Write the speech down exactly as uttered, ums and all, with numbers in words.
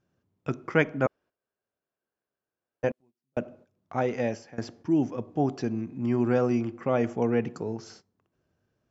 A crackdown on networks but I S has proved a potent new rallying cry for radicals.